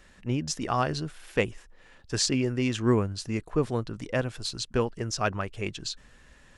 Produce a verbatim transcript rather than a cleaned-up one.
needs the eyes of faith to see in these ruins the equivalent of the edifices built inside my cages.